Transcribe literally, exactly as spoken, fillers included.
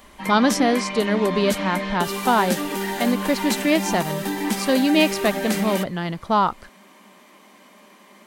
Mama says dinner will be at half past five and the Christmas tree at seven, so you may expect them home at nine o'clock.